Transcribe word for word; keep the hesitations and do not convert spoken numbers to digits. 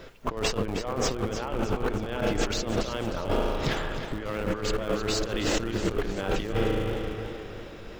Of course, I've been John, so we've been out of the book of Matthew for some time now. We are in a verse-by-verse study through the book of Matthew.